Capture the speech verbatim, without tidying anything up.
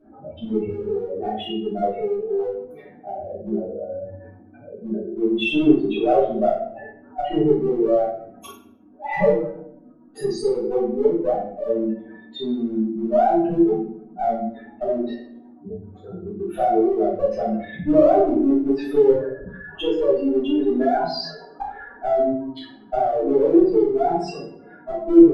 呃，这个来是一个来说呃那个呃那个深入去了解的，而且这个 help to sort of avoid that and to remind people um, and we found a way but um, you know, I think it's for just as you would use a mouse, um, uh, you know, it's a mouse,